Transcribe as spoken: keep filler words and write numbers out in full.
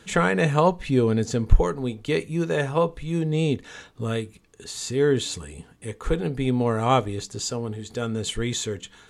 trying to help you, and it's important we get you the help you need. Like, seriously, it couldn't be more obvious to someone who's done this research.